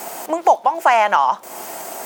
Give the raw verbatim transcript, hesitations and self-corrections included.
มึงปกป้องแฟนเหรอ